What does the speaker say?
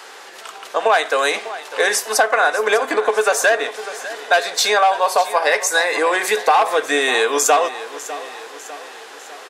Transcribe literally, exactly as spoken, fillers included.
Vamos lá então, hein? Eles não servem pra nada. Eu me lembro que no começo da série a gente tinha lá o nosso Alpha Rex, né? Eu evitava de usar o...